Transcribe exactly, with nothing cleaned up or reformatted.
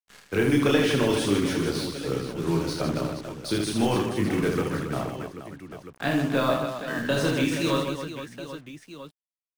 Revenue collection also in insurance, uh, the role has come down. So it's more into development now. And uh, does a D C also